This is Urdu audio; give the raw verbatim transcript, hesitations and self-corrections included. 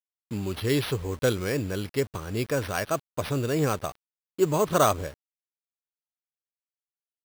مجھے اس ہوٹل میں نل کے پانی کا ذائقہ پسند نہیں آتا۔ یہ بہت خراب ہے۔